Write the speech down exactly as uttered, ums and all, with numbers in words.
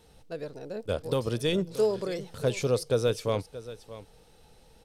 Наверное, да? Да. Вот. Добрый день. Добрый. Хочу рассказать вам